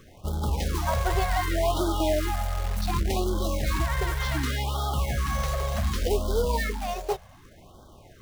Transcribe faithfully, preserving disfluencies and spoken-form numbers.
If you are